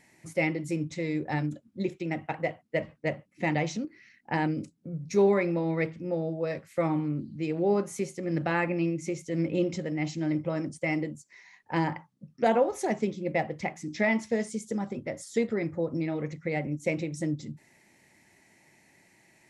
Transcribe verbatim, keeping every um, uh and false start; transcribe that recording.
standards into um, lifting that that that that foundation, um, drawing more more work from the awards system and the bargaining system into the national employment standards, uh, but also thinking about the tax and transfer system. I think that's super important in order to create incentives and to